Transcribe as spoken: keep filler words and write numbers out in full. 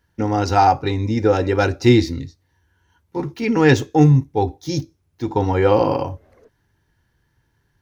nomás ha aprendido a llevar chismes. ¿Por qué no es un poquito como yo?